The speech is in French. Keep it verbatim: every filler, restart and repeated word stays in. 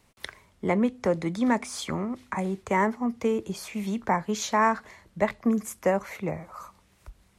La méthode de dimaction a été inventée et suivie par Richard Berkminster Fuller.